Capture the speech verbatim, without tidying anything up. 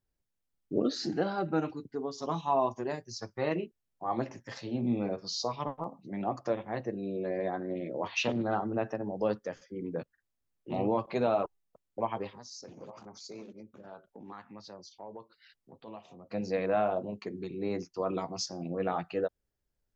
بص، دهب انا كنت بصراحه طلعت سفاري وعملت التخييم في الصحراء. من اكتر الحاجات اللي يعني وحشاني ان انا اعملها تاني موضوع التخييم ده. مم. موضوع كده بصراحه بيحسسك براحه نفسيه ان انت تكون معاك مثلا اصحابك وطلع في مكان زي ده. ممكن بالليل تولع مثلا ولعه كده